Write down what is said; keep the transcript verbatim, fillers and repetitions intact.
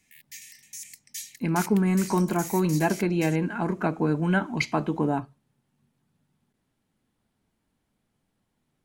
Emakumeen kontrako indarkeriaren aurkako eguna ospatuko da.